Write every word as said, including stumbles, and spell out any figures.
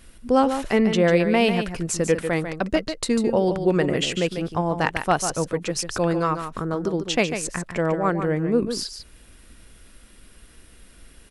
Bluff and Jerry may have considered Frank a bit too old-womanish, making all that fuss over just going off on a little chase after a wandering moose.